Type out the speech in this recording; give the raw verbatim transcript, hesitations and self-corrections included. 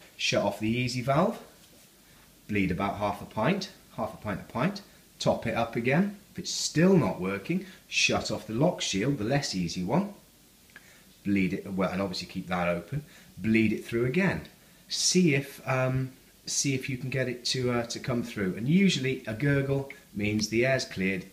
Shut off the easy valve, bleed about half a pint, half a pint a pint, top it up again. If it's still not working, shut off the lock shield, the less easy one, bleed it, well, and obviously keep that open, bleed it through again. See if, um, see if you can get it to, uh, to come through. And usually a gurgle means the air's cleared,